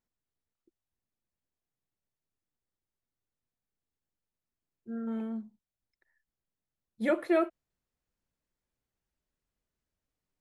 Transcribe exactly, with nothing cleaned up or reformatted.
Mm, yo creo